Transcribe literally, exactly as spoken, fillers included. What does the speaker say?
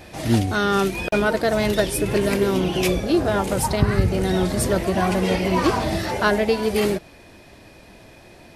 ప్రమాదకరమైన పరిస్థితుల్లోనే ఉంది. ఇది ఫస్ట్ టైం ఇది నా నోటీస్లోకి రావడం జరిగింది. ఆల్రెడీ ఇది